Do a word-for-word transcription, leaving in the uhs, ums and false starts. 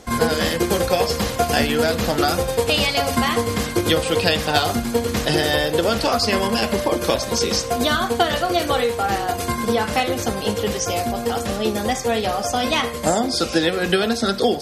Det här är podcast. Hej och välkomna. Hej allihopa. Josh och Kajfa här. Eh, det var ett tag sedan jag var med på podcasten sist. Ja, förra gången var det ju bara jag själv som introducerade podcasten. Och innan dess var det jag och sa ja. Ja, så det, det var nästan ett år